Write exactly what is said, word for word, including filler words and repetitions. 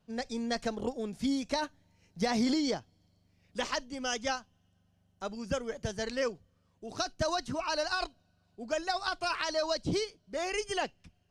إنك امرؤ فيك جاهلية، لحد ما جاء أبو ذر واعتذر له وخدت وجهه على الأرض وقال له أطع على وجهي برجلك.